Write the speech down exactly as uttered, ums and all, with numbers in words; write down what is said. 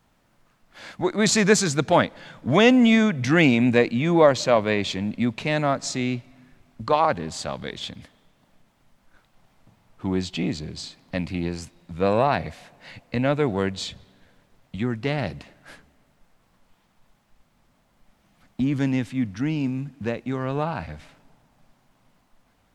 We, we see this is the point. When you dream that you are salvation, you cannot see God is salvation, who is Jesus, and he is the life. In other words, you're dead. Even if you dream that you're alive.